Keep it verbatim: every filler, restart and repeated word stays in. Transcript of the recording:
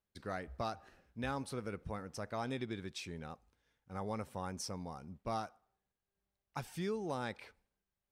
is great. But now I'm sort of at a point where it's like, oh, I need a bit of a tune-up and I want to find someone. But I feel like